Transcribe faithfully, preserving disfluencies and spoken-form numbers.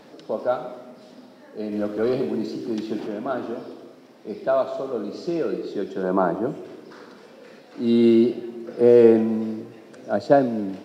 Acá, en lo que hoy es el municipio dieciocho de mayo, estaba solo Liceo dieciocho de mayo, y en, allá en